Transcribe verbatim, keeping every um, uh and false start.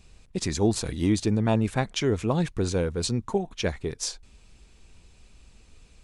It is also used in the manufacture of life preservers and cork jackets.